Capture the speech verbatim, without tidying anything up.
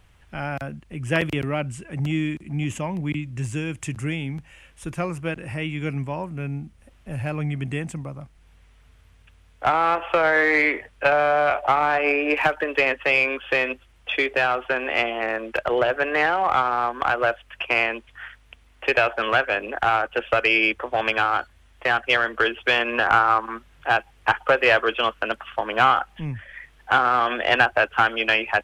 uh, Xavier Rudd's a new new song, We Deserve to Dream. So tell us about how you got involved and how long you've been dancing, brother. Uh, so uh, I have been dancing since two thousand eleven now. Um, I left Cairns two thousand eleven uh, to study performing art down here in Brisbane um, at A C P A, the Aboriginal Centre Performing Arts. Mm. Um, and at that time, you know, you had